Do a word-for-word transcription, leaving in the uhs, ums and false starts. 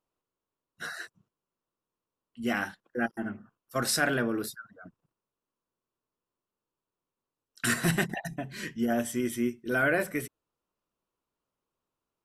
Ya, claro. Forzar la evolución, digamos. Ya, sí, sí. La verdad es que sí.